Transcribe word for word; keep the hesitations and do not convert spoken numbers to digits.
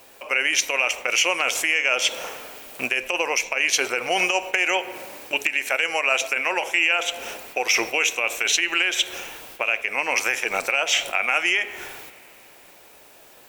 Previsto las personas ciegas de todos los países del mundo, pero utilizaremos las tecnologías, por supuesto accesibles, para que no nos dejen atrás a nadie.